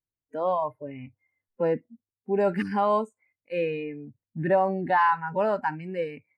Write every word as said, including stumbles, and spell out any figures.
todo fue, fue puro caos, eh, bronca. Me acuerdo también de,